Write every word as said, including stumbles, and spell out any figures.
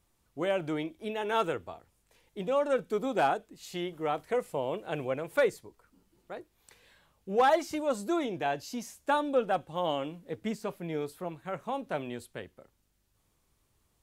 we are doing in another bar. In order to do that, she grabbed her phone and went on Facebook, right? While she was doing that, she stumbled upon a piece of news from her hometown newspaper.